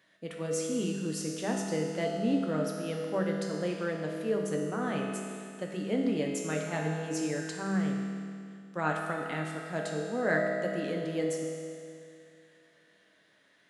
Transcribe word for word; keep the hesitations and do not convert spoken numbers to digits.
It was he who suggested that Negroes be imported to labor in the fields and mines, that the Indians might have an easier time. Brought from Africa to work, that the Indians